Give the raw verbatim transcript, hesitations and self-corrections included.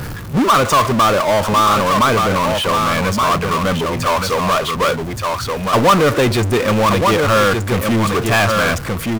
We might have talked about it offline, or it might have been on the show, man. It's hard to remember. We talk so much, but I wonder if they just didn't want to get her confused with Taskmaster.